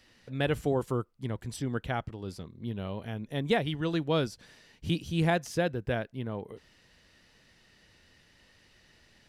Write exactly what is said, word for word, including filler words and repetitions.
metaphor for, you know, consumer capitalism, you know, and, and yeah, he really was, he, he had said that, that, you know,